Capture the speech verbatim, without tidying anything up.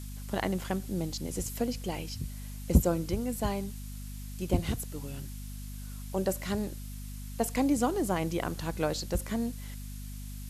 von einem fremden Menschen. Es ist völlig gleich. Es sollen Dinge sein, die dein Herz berühren. Und das kann, das kann die Sonne sein, die am Tag leuchtet. Das kann